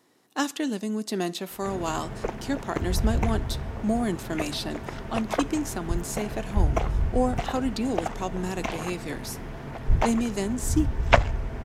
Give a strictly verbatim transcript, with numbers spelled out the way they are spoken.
After living with dementia for a while, care partners might want more information on keeping someone safe at home or how to deal with problematic behaviors. They may then seek